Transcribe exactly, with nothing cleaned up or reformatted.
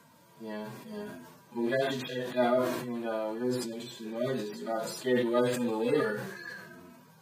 Yeah, yeah. Well, we had you check it out, and uh, we heard some interesting noises. You got scared away from the labor.